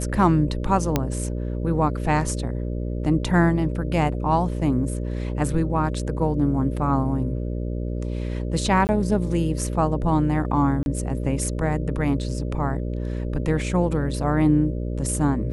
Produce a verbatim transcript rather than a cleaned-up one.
thoughts come to puzzle us, we walk faster, then turn and forget all things as we watch the golden one following. The shadows of leaves fall upon their arms as they spread the branches apart, but their shoulders are in the sun.